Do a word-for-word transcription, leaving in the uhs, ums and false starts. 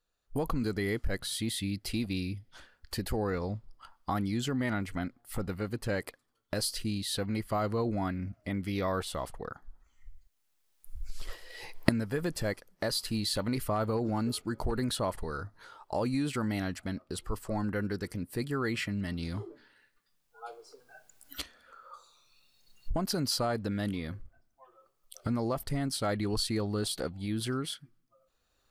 Welcome to the Apex C C T V tutorial on user management for the ViviTech S T seventy-five oh one and V R software. In the ViviTech S T seventy-five oh one's recording software, all user management is performed under the configuration menu. Once inside the menu, on the left-hand side you will see a list of users,